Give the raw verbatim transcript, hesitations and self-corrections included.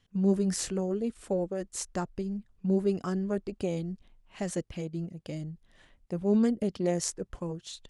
moving slowly forward, stopping, moving onward again, hesitating again. The woman at last approached.